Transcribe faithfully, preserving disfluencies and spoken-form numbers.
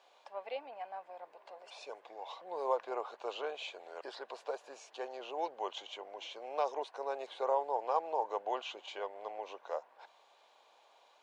Этого времени она выработалась. Всем плохо. Ну, во-первых, это женщины. Если по статистике они живут больше, чем мужчины, нагрузка на них все равно намного больше, чем на мужика.